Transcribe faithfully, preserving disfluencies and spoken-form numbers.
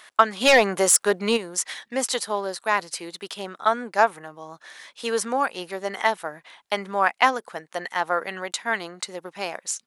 On hearing this good news, Mister Toller's gratitude became ungovernable. He was more eager than ever, and more eloquent than ever in returning to the repairs.